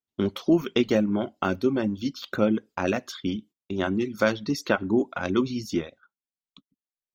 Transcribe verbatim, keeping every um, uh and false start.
On trouve également un domaine viticole à Latry et un élevage d'escargots à Logisières.